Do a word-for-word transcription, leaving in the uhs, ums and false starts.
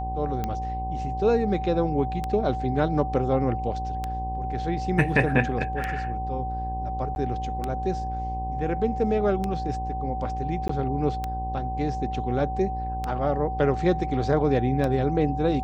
todo lo demás. Y si todavía me queda un huequito, al final no perdono el postre, porque soy, sí me gustan mucho los postres, sobre todo la parte de los chocolates, y de repente me hago algunos este, como pastelitos, algunos panqués de chocolate, agarro, pero fíjate que los hago de harina de almendra y